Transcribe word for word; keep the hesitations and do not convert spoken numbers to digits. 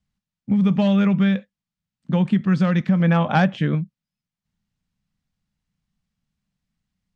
Move the ball a little bit. Goalkeeper's already coming out at you.